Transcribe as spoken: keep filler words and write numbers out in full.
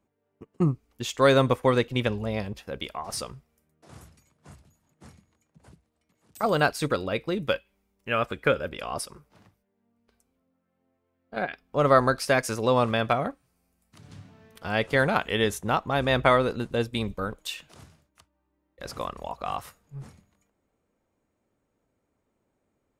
Destroy them before they can even land. That'd be awesome. Probably not super likely, but, you know, if we could, that'd be awesome. Alright, one of our merc stacks is low on manpower. I care not. It is not my manpower that, that is being burnt. Let's go on and walk off.